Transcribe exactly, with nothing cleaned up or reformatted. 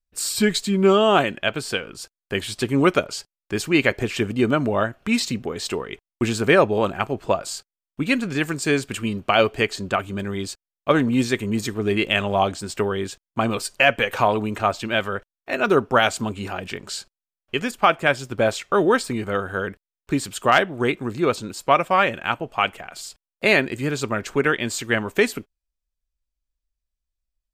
sixty-nine episodes. Thanks for sticking with us. This week I pitched a video memoir, Beastie Boys Story, which is available on Apple Plus. We get into the differences between biopics and documentaries, other music and music-related analogs and stories, my most epic Halloween costume ever, and other brass monkey hijinks. If this podcast is the best or worst thing you've ever heard, please subscribe, rate, and review us on Spotify and Apple Podcasts. And if you hit us up on our Twitter, Instagram, or Facebook